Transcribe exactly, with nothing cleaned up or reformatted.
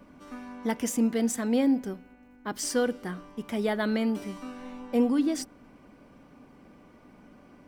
la que sin pensamiento, absorta y calladamente, engulles